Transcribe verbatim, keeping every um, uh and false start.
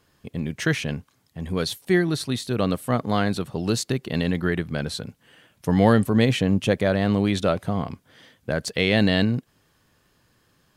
and nutrition, and who has fearlessly stood on the front lines of holistic and integrative medicine. For more information, check out ann louise dot com. That's A N N